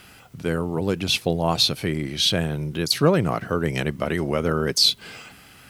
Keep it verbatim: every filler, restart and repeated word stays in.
their religious philosophies, and it's really not hurting anybody, whether it's